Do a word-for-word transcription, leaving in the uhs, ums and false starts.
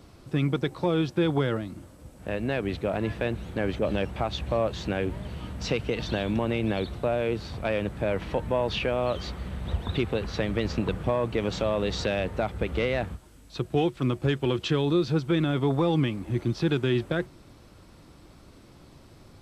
thing but the clothes they're wearing. Uh, nobody's got anything. Nobody's got no passports, no tickets, no money, no clothes. I own a pair of football shorts. People at Saint Vincent de Paul give us all this uh, dapper gear. Support from the people of Childers has been overwhelming, who consider these back